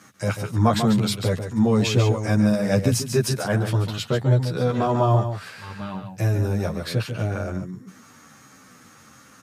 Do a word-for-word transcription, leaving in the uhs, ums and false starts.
Echt maximum respect. Mooie show. En uh, ja, dit, dit is het einde van het gesprek met uh, Mau Mau. En uh, ja, wat ik zeg... Uh,